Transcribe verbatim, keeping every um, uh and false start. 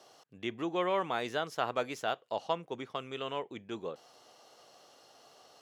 ডিব্ৰুগড়ৰ মাইজান চাহবাগিচাত অসম কবি সন্মিলনৰ উদ্যোগত